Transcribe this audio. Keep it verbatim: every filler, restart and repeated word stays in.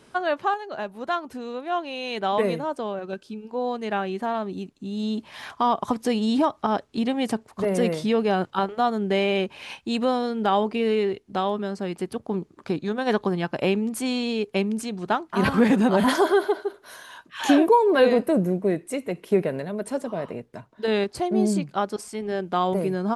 무당을 파는 거, 아니, 무당 두 명이 나오긴 네, 하죠. 약간 김고은이랑 이 사람, 이, 이, 아, 갑자기 이 형, 아, 이름이 자꾸 갑자기 네, 기억이 안, 안 나는데, 이분 나오기, 나오면서 이제 조금 이렇게 유명해졌거든요. 약간 엠지, 엠지 무당이라고 해야 아, 아, 되나요? 김고은 말고 네. 또 누구였지? 내 기억이 안 나네. 한번 찾아봐야 되겠다. 네, 최민식 음, 아저씨는 네. 나오기는